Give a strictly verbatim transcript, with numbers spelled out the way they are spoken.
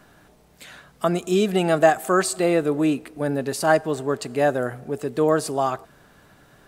On the evening of that first day of the week, when the disciples were together with the doors locked,